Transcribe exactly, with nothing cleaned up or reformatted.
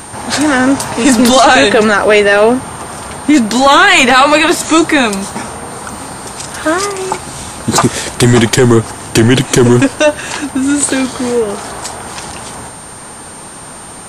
Yeah, he's blind. Spook him that way, though. He's blind. How am I gonna spook him? Hi. Give me the camera. Give me the camera. This is so cool.